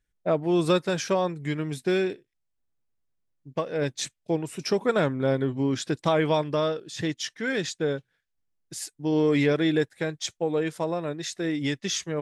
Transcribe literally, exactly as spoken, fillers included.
Ya bu zaten şu an günümüzde ba- e, çip konusu çok önemli. Yani bu işte Tayvan'da şey çıkıyor ya işte s- bu yarı iletken çip olayı falan hani işte yetişmiyor